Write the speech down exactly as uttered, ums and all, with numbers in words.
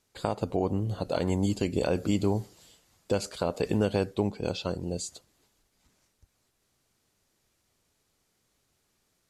Der Kraterboden hat eine niedrige Albedo, die das Kraterinnere dunkel erscheinen lässt.